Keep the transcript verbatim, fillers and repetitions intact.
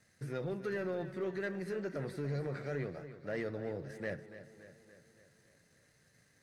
ですね、本当にあの、プログラミングするんだったらもう数百万かかるような内容のものですね。